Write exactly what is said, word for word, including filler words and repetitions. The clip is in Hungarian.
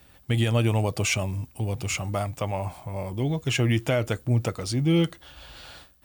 még ilyen nagyon óvatosan, óvatosan bántam a, a dolgok, és ahogy így teltek, múltak az idők,